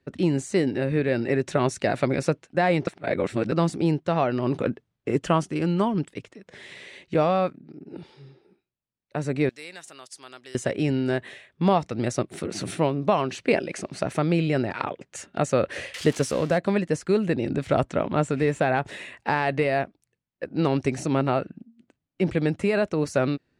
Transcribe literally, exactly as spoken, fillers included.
att insyn hur den eritreanska familjen, så att det är ju inte för de som inte har någon trans, det är enormt viktigt. Jag alltså gud, det är nästan något som man har blivit så här inmatad med som, för, som från barnspel liksom, så här, familjen är allt. Alltså lite så, och där kommer lite skulden in du pratar om. Alltså det är så här, är det någonting som man har implementerat och sen